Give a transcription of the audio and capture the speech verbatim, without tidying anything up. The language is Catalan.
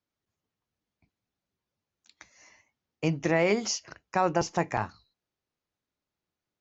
Entre ells cal destacar.